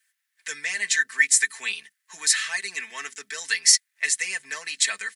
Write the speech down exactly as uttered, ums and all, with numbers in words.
The manager greets the queen, who was hiding in one of the buildings, as they have known each other